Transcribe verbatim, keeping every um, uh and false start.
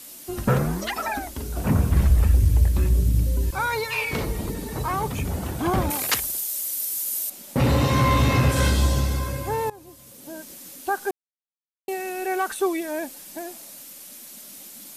Ouch! Tak nie relaksuje.